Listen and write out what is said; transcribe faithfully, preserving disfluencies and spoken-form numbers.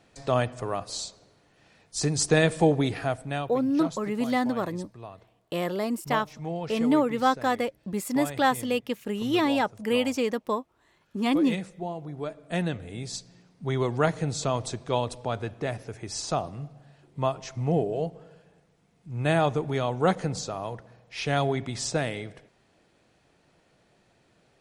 ഒന്നും ഒഴിവില്ലാന്ന് പറഞ്ഞു. Airline staff എന്നെ ഒഴിവാക്കാതെ ബിസിനസ് ക്ലാസ്സിലേക്ക് ഫ്രീ ആയി അപ്ഗ്രേഡ് ചെയ്തപ്പോ ഞാൻ we were reconciled to God by the death of his son, much more now that we are reconciled shall we be saved.